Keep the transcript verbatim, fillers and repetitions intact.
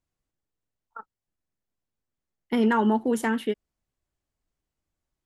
哎，那我们互相学。